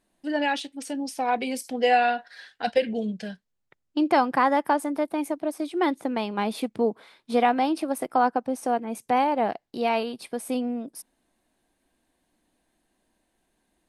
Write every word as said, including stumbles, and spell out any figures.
Ele acha que você não sabe responder a, a pergunta. Então, cada call center tem seu procedimento também, mas, tipo, geralmente você coloca a pessoa na espera e aí, tipo assim,